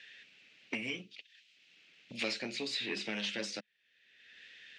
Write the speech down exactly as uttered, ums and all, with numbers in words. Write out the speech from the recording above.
Mhm. Was ganz lustig ist, meine Schwester